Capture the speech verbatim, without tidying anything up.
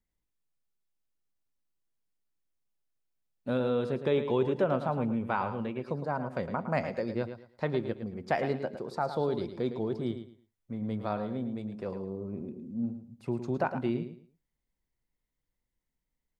Ờ, rồi cây cối thứ tự làm sao mình mình vào trong đấy cái không gian nó phải mát mẻ, tại vì chưa thay vì việc mình phải chạy lên tận chỗ xa xôi để cây cối thì mình mình vào đấy mình mình kiểu ừ, trú trú tạm tí.